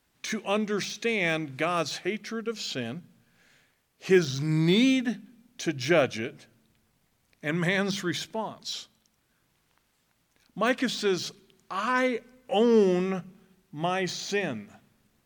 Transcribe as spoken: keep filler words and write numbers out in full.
to understand God's hatred of sin, His need to judge it, and man's response. Micah says, I own my sin.